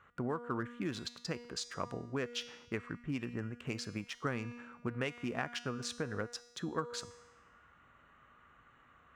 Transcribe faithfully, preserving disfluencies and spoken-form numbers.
The worker refuses to take this trouble, which, if repeated in the case of each grain, would make the action of the spinnerets too irksome.